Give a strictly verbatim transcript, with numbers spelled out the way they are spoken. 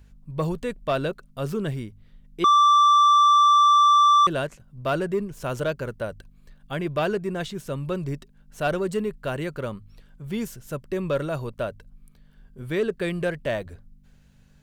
बहुतेक पालक अजूनही लाच बालदिन साजरा करतात आणि बालदिनाशी संबंधित सार्वजनिक कार्यक्रम वीस सप्टेंबरला होतात. वेलकइंडरटॅग